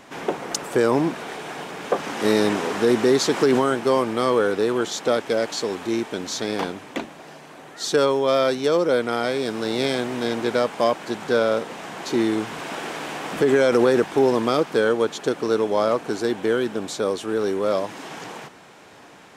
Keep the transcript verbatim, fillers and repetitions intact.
film, and they basically weren't going nowhere. They were stuck axle deep in sand. So uh, Yoda and I and Leanne ended up opted uh, to figure out a way to pull them out there, which took a little while because they buried themselves really well.